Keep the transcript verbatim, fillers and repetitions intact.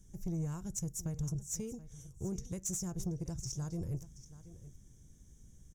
viele Jahre, seit zweitausendzehn. Und letztes Jahr habe ich mir gedacht, ich lade ihn einfach